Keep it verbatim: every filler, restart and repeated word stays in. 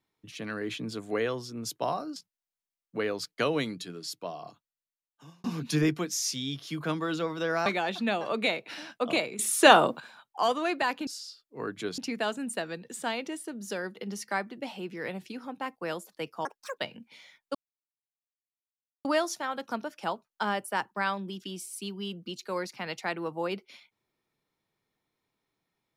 Generations of whales in the spas? Whales going to the spa. Do they put sea cucumbers over their eyes? Oh my gosh, no. Okay. Okay. Oh. So, all the way back in or just two thousand seven, scientists observed and described a behavior in a few humpback whales that they call kelping. The whales found a clump of kelp. Uh, it's that brown, leafy seaweed beachgoers kind of try to avoid.